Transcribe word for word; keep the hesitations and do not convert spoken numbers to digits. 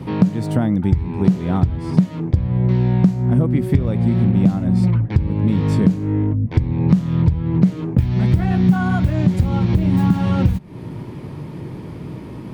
I'm just trying to be completely honest. I hope you feel like you can be honest with me too. My grandfather taught me how to